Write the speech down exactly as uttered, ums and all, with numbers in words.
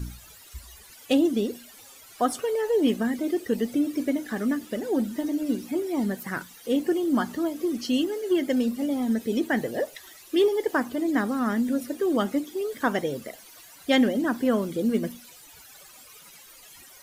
එහිදී ඔස්ට්‍රේලියාවේ විවාදයට තුඩු දී තිබෙන කරුණක් වන උද්ගමනයේ ඉහළ යෑම සහ ඒ තුලින් මතුව ඇති ජීවන වියදම ඉහළ යෑම පිළිබඳව මීළඟට පත්වන නව ආණ්ඩුව සතු වගකීම් කවරේද යනුවෙන් අපි ඔවුන්ගෙන් විමසමු.